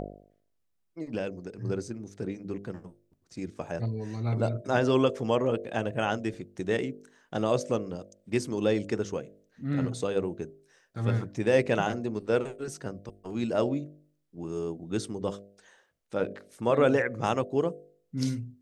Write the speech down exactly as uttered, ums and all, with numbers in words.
لا، المد- المدرسين المفترين دول كانوا كتير في اه حياتنا. والله، لا لا، انا بجد. عايز اقول لك في مره انا كان عندي في ابتدائي. انا اصلا جسمي قليل كده شويه، يعني امم. قصير وكده. ففي تمام. ابتدائي كان عندي مدرس كان طويل قوي و- وجسمه ضخم. ففي مره لعب معانا كوره. امم.